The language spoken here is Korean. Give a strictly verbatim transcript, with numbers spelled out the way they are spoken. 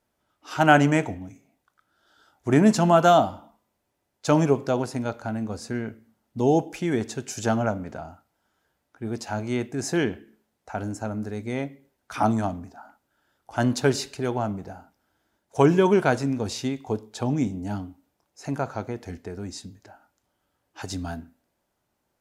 하나님의 공의. 우리는 저마다 정의롭다고 생각하는 것을 높이 외쳐 주장을 합니다. 그리고 자기의 뜻을 다른 사람들에게 강요합니다. 관철시키려고 합니다. 권력을 가진 것이 곧 정의인 양 생각하게 될 때도 있습니다. 하지만